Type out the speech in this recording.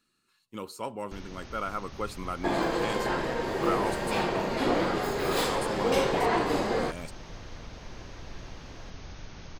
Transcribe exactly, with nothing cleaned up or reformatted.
you know, softballs or anything like that. I have a question that I need to answer, but I also, I also want to ask.